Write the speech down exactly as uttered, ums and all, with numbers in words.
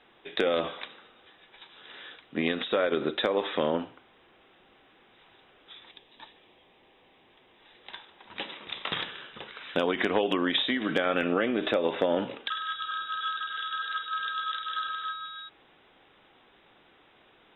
uh, the inside of the telephone. Now we could hold the receiver down and ring the telephone.